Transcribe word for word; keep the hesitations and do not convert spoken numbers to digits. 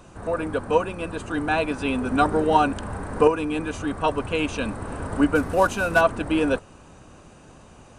According to Boating Industry Magazine, the number one boating industry publication, we've been fortunate enough to be in the